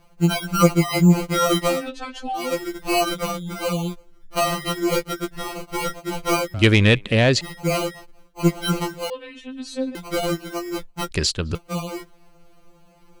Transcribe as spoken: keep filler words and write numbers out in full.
Giving it as of the